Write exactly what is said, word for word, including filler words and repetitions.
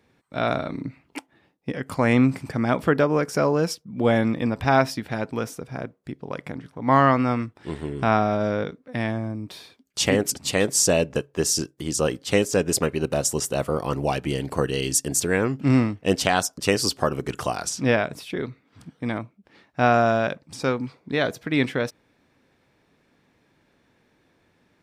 um, a claim can come out for a double X L list, when in the past you've had lists that had people like Kendrick Lamar on them. Mm-hmm. Uh, and Chance Chance said that this is, he's like, Chance said this might be the best list ever on Y B N Corday's Instagram. Mm-hmm. And Chance, Chance was part of a good class. Yeah, it's true. You know, uh, so yeah, it's pretty interesting.